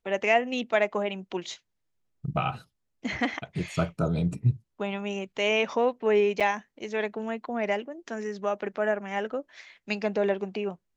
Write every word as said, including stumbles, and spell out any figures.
para atrás ni para coger impulso. Va, exactamente. Bueno, Miguel, te dejo, pues ya es hora como de comer algo, entonces voy a prepararme algo. Me encantó hablar contigo.